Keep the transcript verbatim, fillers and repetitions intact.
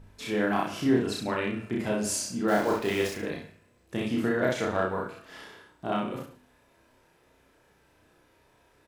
are not here this morning because you were at work day yesterday. Thank you for your extra hard work. Um,